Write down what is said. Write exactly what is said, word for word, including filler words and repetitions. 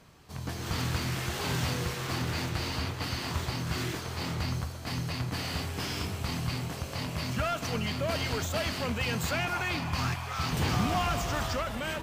Just when you thought you were safe from the insanity, Monster Truck Man